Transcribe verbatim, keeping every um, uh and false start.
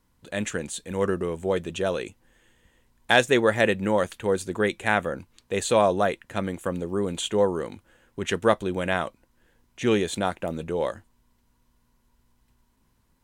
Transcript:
entrance in order to avoid the jelly. As they were headed north towards the great cavern, they saw a light coming from the ruined storeroom, which abruptly went out. Julius knocked on the door.